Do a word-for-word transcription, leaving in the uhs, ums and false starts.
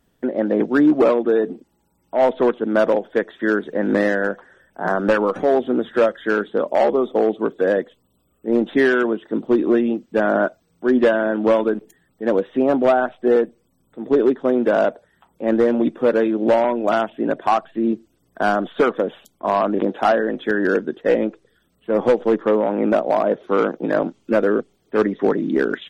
and they re-welded all sorts of metal fixtures in there. Um, there were holes in the structure, so all those holes were fixed. The interior was completely uh, redone, welded, and it was sandblasted, completely cleaned up, and then we put a long-lasting epoxy um, surface on the entire interior of the tank, so hopefully prolonging that life for, you know, another thirty, forty years.